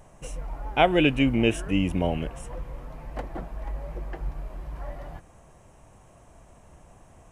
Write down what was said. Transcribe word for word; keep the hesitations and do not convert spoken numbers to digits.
I really do miss these moments.